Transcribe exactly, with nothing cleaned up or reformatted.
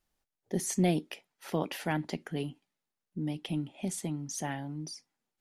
The snake fought frantically, making hissing sounds.